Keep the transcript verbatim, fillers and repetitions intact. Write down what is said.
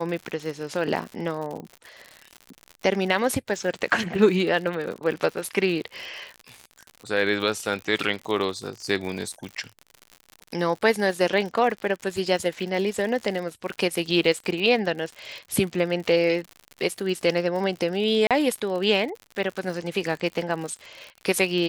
mi proceso sola, no terminamos y pues suerte con tu vida, no me vuelvas a escribir. O sea, eres bastante rencorosa, según escucho. No, pues no es de rencor, pero pues si ya se finalizó, no tenemos por qué seguir escribiéndonos. Simplemente estuviste en ese momento de mi vida y estuvo bien, pero pues no significa que tengamos que seguir